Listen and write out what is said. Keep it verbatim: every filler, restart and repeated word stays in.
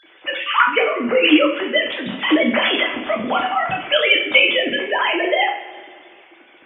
This radio presenters have a guidance from one of our affiliate stations in Diamond F.